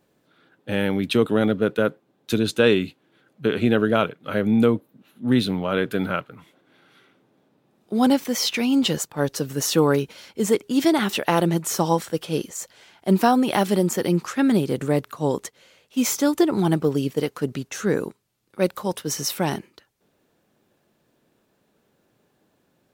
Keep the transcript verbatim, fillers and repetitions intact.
And we joke around about that to this day, but he never got it. I have no reason why that didn't happen. One of the strangest parts of the story is that even after Adam had solved the case and found the evidence that incriminated Red Colt, he still didn't want to believe that it could be true. Red Colt was his friend.